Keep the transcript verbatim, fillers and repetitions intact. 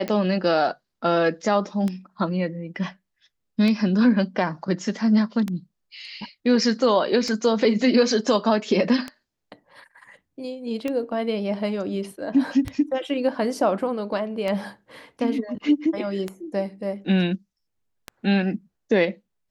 带动那个呃交通行业的一个，因为很多人赶回去参加婚礼，又是坐又是坐飞机又是坐高铁的。你你这个观点也很有意思，虽然是一个很小众的观点，但是很有意思。对对。嗯嗯，对。